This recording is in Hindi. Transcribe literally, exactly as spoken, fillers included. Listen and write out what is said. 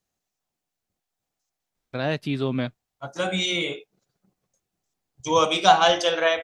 रहा है चीज़ों में। मतलब ये जो अभी का हाल चल रहा है